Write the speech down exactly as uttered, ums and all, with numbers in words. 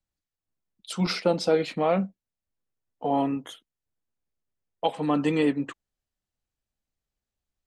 Zustand, sage ich mal. Und auch wenn man Dinge eben